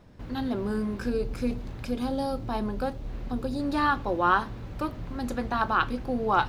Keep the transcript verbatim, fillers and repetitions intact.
นั่นแหละมึงคือคือคือถ้าเลิกไปมันก็มันก็ยิ่งยากเปล่าวะก็มันจะเป็นตาบาปให้กูอะ